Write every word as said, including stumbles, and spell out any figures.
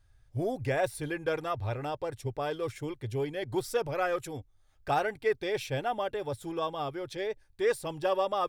હું ગેસ સિલિન્ડરના ભરણા પર છુપાયેલો શુલ્ક જોઈને ગુસ્સે ભરાયો છું, કારણ કે તે શેના માટે વસૂલવામાં આવ્યો છે તે સમજાવવામાં આવ્યું નથી.